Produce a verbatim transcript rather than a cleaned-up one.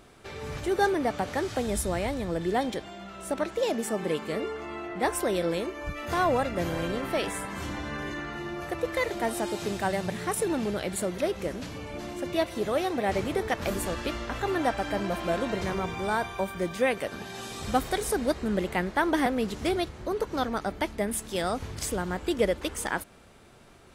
juga mendapatkan penyesuaian yang lebih lanjut, seperti Abyssal Dragon, Darkslayer Lane, Tower, dan Waning Phase. Ketika rekan satu tim kalian berhasil membunuh Abyssal Dragon, setiap hero yang berada di dekat Abyssal Pit akan mendapatkan buff baru bernama Blood of the Dragon. Buff tersebut memberikan tambahan magic damage untuk normal attack dan skill selama tiga detik saat